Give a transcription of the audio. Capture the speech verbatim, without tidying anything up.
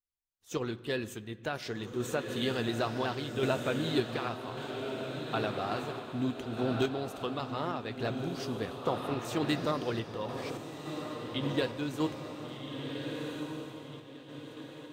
sur lequel se détachent les deux satyres et les armoiries de la famille Carafa. À la base, nous trouvons deux monstres marins avec la bouche ouverte en fonction d'éteindre les torches. Il y a deux autres